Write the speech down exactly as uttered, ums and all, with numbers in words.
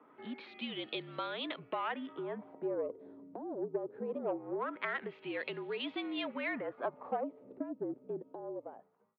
each student in mind, body, and spirit, all while creating a warm atmosphere and raising the awareness of Christ's presence in all of us.